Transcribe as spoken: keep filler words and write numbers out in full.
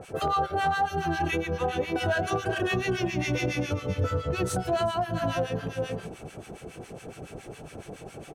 y bailan los ríos que están